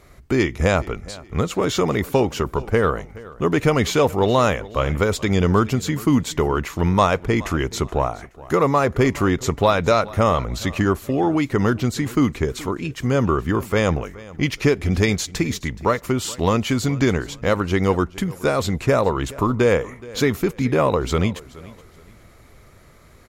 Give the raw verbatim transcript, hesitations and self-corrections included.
Big happens, and that's why so many folks are preparing. They're becoming self-reliant by investing in emergency food storage from My Patriot Supply. Go to my patriot supply dot com and secure four-week emergency food kits for each member of your family. Each kit contains tasty breakfasts, lunches, and dinners, averaging over two thousand calories per day. Save fifty dollars on each...